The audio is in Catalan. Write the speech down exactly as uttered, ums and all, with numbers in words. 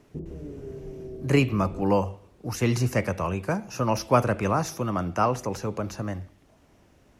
Ritme, color, ocells i fe catòlica són els quatre pilars fonamentals del seu pensament.